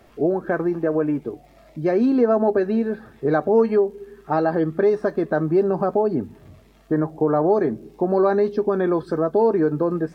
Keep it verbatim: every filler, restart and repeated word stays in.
o un jardín de abuelitos. Y ahí le vamos a pedir el apoyo a las empresas que también nos apoyen, que nos colaboren, como lo han hecho con el observatorio, en donde